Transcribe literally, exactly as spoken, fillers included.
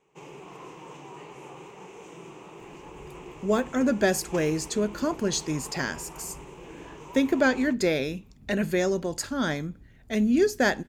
What are the best ways to accomplish these tasks? Think about your day and available time and use that